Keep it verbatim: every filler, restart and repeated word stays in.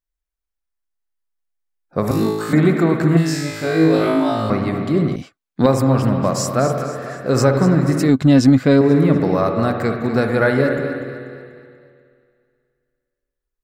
Внук великого князя Михаила Романова Евгений, возможно, бастард, законных детей у князя Михаила не было, однако куда вероятнее.